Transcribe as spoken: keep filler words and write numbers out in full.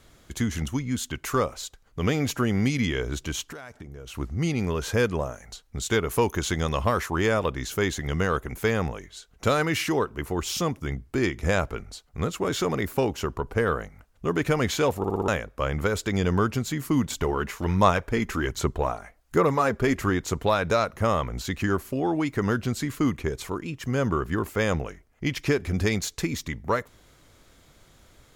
institutions we used to trust. The mainstream media is distracting us with meaningless headlines instead of focusing on the harsh realities facing American families. Time is short before something big happens, and that's why so many folks are preparing. They're becoming self-reliant by investing in emergency food storage from My Patriot Supply. Go to my patriot supply dot com and secure four-week emergency food kits for each member of your family. Each kit contains tasty breakfast